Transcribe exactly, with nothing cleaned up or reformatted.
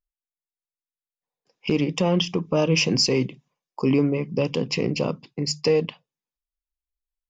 He returned to Parrish and said, "Could you make that a change-up instead?"